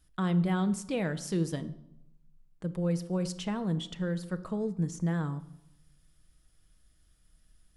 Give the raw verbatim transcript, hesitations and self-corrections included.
"I'm downstairs, Susan." The boy's voice challenged hers for coldness now.